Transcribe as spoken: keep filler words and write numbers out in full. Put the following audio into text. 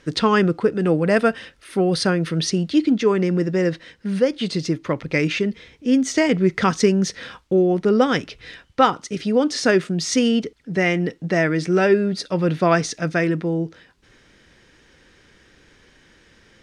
the time, equipment or whatever for sowing from seed, you can join in with a bit of vegetative propagation instead with cuttings or the like. But if you want to sow from seed, then there is loads of advice available